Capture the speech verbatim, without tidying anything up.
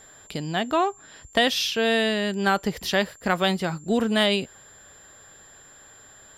okiennego. Też na tych trzech krawędziach górnej